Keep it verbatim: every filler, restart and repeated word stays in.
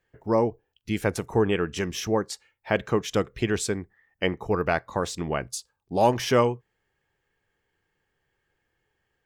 Rowe, defensive coordinator Jim Schwartz, head coach Doug Peterson, and quarterback Carson Wentz. Long show.